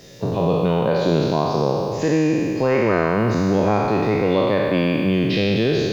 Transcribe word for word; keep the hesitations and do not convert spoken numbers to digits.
public know as soon as possible. City playgrounds will have to take a look at the new changes.